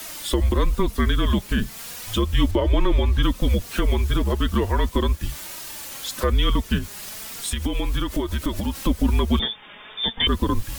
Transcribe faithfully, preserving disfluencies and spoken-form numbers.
ସମ୍ଭ୍ରାନ୍ତ ଶ୍ରେଣୀର ଲୋକେ ଯଦିଓ ବାମନ ମନ୍ଦିରକୁ ମୁଖ୍ୟ ମନ୍ଦିର ଭାବେ ଗ୍ରହଣ କରନ୍ତି, ସ୍ଥାନୀୟ ଲୋକେ ଶିବ ମନ୍ଦିରକୁ ଅଧିକ ଗୁରୁତ୍ୱପୂର୍ଣ୍ଣ ବୋଲି କରନ୍ତି।